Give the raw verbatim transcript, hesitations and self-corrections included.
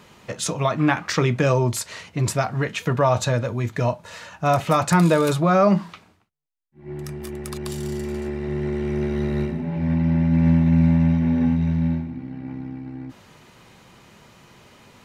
It sort of like naturally builds into that rich vibrato that we've got. Uh, flautando as well.